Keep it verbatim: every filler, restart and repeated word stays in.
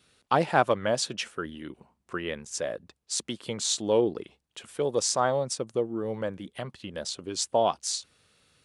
I have a message for you, Brian said, speaking slowly to fill the silence of the room and the emptiness of his thoughts.